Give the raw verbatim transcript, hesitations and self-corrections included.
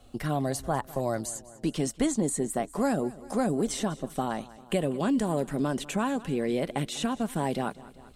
commerce platforms. Because businesses that grow, grow with Shopify. Get a one dollar per month trial period at Shopify dot com.